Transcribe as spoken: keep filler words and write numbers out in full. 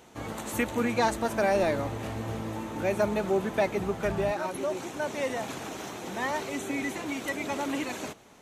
शिवपुरी के आसपास कराया जाएगा। गाइस हमने वो भी पैकेज बुक कर लिया है। आप लोग कितना तेज है, मैं इस सीढ़ी से नीचे भी कदम नहीं रख सकता।